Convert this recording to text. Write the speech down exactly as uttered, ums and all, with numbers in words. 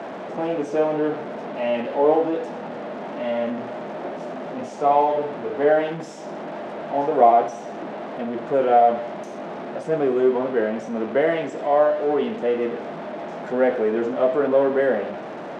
cleaned the cylinder and oiled it and installed the bearings on the rods, and we put uh, assembly lube on the bearings, and the bearings are orientated correctly. There's an upper and lower bearing.